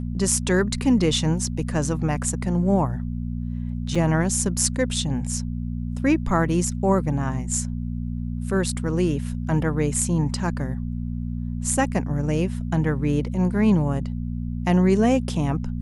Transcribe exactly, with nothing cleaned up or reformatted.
disturbed conditions because of Mexican War, generous subscriptions, three parties organize, first relief under Racine Tucker, second relief under Reed and Greenwood, and relay camp